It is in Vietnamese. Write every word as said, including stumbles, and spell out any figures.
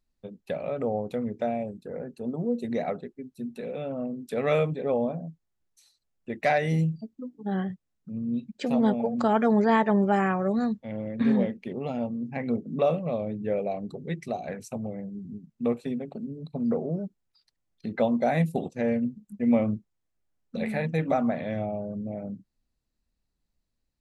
chở đồ cho người ta, chở chở lúa, chở gạo, chở chở chở, chở rơm, chở đồ á, chở cây. Nói chung là Ừ. chung Xong là rồi cũng có đồng ra đồng vào đúng không? ờ, nhưng mà kiểu là hai người cũng lớn rồi, giờ làm cũng ít lại, xong rồi đôi khi nó cũng không đủ thì con cái phụ thêm. Nhưng mà Ừ. đại khái thấy ba mẹ ờ, mà